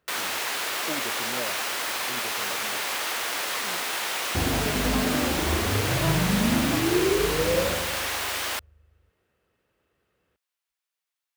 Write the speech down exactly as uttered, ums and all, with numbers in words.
Odefinierat. Odefinierat.